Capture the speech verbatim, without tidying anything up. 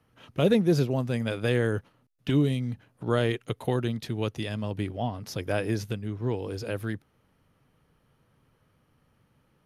But I think this is one thing that they're doing right according to what the M L B wants. Like that is the new rule, is every